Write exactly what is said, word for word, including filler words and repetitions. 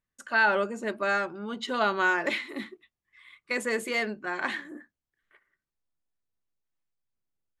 Claro, algo que sepa mucho a mar, que se sienta.